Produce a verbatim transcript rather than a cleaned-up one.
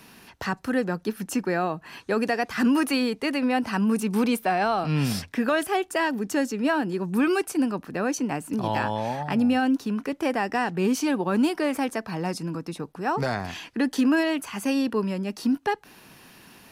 밥풀을 몇 개 붙이고요. 여기다가 단무지 뜯으면 단무지 물 있어요. 음. 그걸 살짝 묻혀주면 이거 물 묻히는 것보다 훨씬 낫습니다. 어. 아니면 김 끝에다가 매실 원액을 살짝 발라주는 것도 좋고요. 네. 그리고 김을 자세히 보면요. 김밥